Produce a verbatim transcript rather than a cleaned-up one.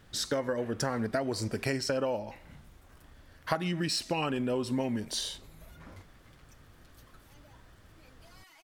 discover over time that that wasn't the case at all. How do you respond in those moments?